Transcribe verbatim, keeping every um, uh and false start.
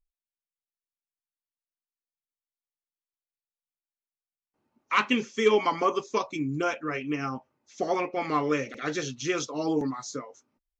I can feel my motherfucking nut right now falling up on my leg. I just jizzed all over myself.